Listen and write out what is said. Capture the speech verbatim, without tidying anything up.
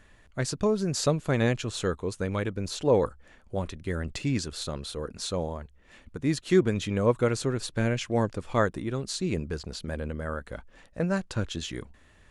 I suppose in some financial circles they might have been slower, wanted guarantees of some sort and so on. But these Cubans, you know, have got a sort of Spanish warmth of heart that you don't see in businessmen in America, and that touches you.